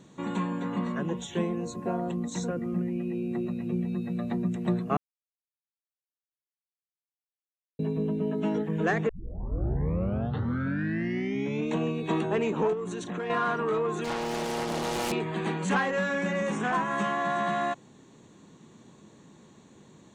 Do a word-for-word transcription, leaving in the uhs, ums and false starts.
and the train's gone suddenly. Like a and he holds his crayon rosary tighter in his hand.